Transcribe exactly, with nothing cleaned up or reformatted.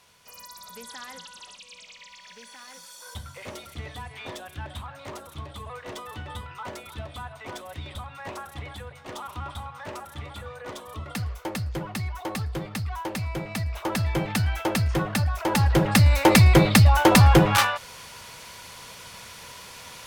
विशाल विशाल एही से लागी गना धनी हो गोड़ हो मानी द बात करी हमें हाथ जोड़ हां हमें हाथ जोड़ हो धनी पूछ कागे धनी सरकार जी शान